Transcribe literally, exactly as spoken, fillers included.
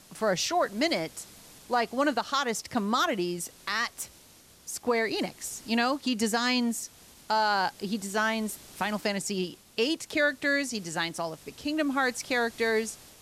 for a short minute, like one of the hottest commodities at Square Enix. You know, he designs uh, he designs Final Fantasy eight characters. He designs all of the Kingdom Hearts characters.